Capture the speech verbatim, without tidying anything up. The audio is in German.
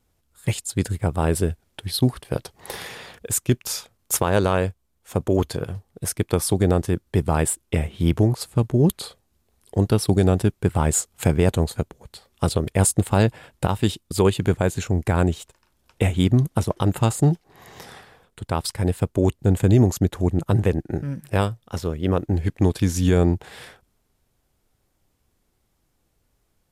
rechtswidrigerweise durchsucht wird. Es gibt zweierlei Verbote. Es gibt das sogenannte Beweiserhebungsverbot und das sogenannte Beweisverwertungsverbot. Also im ersten Fall darf ich solche Beweise schon gar nicht erheben, also anfassen. Du darfst keine verbotenen Vernehmungsmethoden anwenden. Mhm. Ja, also jemanden hypnotisieren